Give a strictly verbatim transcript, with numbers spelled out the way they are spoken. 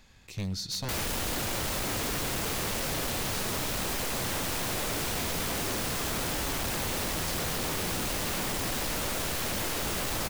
King's Son.